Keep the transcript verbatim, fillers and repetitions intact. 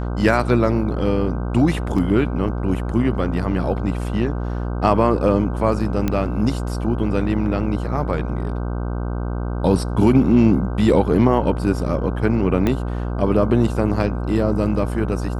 jahrelang äh, durchprügelt, ne, durchprügelt, weil die haben ja auch nicht viel, aber ähm, quasi dann da nichts tut und sein Leben lang nicht arbeiten geht. Aus Gründen, wie auch immer, ob sie es können oder nicht, aber da bin ich dann halt eher dann dafür, dass ich